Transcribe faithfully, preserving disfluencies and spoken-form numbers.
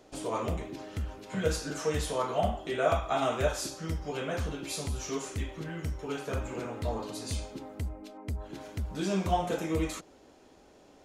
sera longue, plus la, le foyer sera grand, et là, à l'inverse, plus vous pourrez mettre de puissance de chauffe et plus vous pourrez faire durer longtemps votre session. Deuxième grande catégorie de foyer,